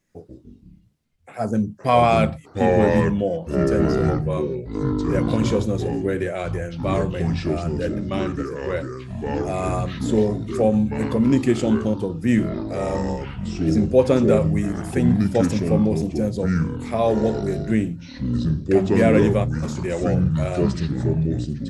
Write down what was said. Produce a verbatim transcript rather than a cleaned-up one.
has empowered people even more in terms of um, their consciousness of where they are, their environment, and their demands as well. Um, so from a communication point of view, um, it's important that we think first and foremost in terms of how what we're doing can be relevant to their world. Um,